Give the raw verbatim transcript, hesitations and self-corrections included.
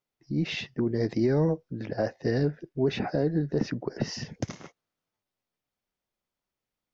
Yecced unadi d leɛtab wacḥal d aseggas.